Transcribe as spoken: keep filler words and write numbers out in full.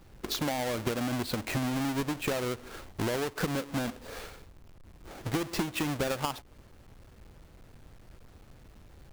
smaller, get them into some community with each other, lower commitment, good teaching, better hospital.